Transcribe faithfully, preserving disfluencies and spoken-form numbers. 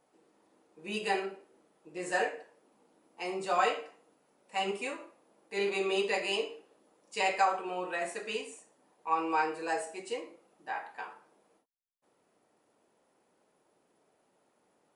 vegan dessert. Enjoy it. Thank you. Till we meet again. Check out more recipes on manjulas kitchen dot com.